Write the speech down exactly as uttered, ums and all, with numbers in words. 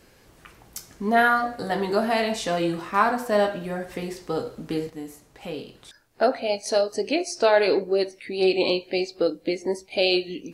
Now, let me go ahead and show you how to set up your Facebook business page. Okay, so to get started with creating a Facebook business page,